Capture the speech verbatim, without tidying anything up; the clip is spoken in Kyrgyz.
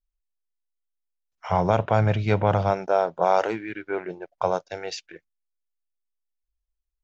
Алар Памирге барганда баары бир бөлүнүп калат эмеспи?